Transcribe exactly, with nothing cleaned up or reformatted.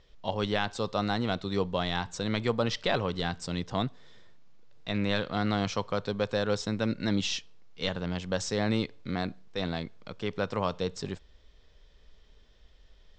ahogy játszott, annál nyilván tud jobban játszani, meg jobban is kell, hogy játszon itthon. Ennél nagyon sokkal többet erről szerintem nem is érdemes beszélni, mert tényleg a képlet rohadt egyszerű.